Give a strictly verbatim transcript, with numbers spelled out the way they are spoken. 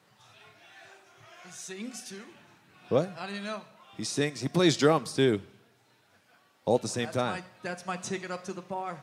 He sings too? What? How do you know? He sings. He plays drums too. All at the same that's time. My, that's my ticket up to the bar.